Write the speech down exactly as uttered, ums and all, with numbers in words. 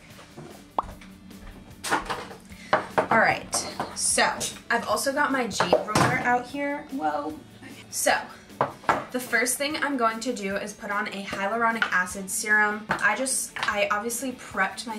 All right, so I've also got my jade roller out here. Whoa. So the first thing I'm going to do is put on a hyaluronic acid serum. I just, I obviously prepped my